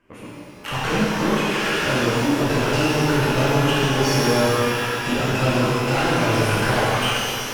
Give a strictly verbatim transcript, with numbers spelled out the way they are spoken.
Okay, gut. Also unter der Betrachtung könnte dadurch stehen, dass ihr die Anteile teilweise verkauft.